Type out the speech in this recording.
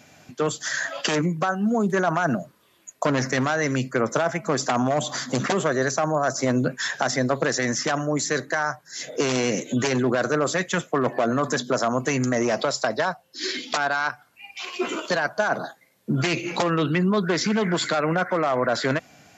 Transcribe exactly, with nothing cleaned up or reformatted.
que van muy de la mano con el tema de microtráfico. Estamos, incluso ayer estamos haciendo, haciendo presencia muy cerca eh, del lugar de los hechos, por lo cual nos desplazamos de inmediato hasta allá para tratar de, con los mismos vecinos, buscar una colaboración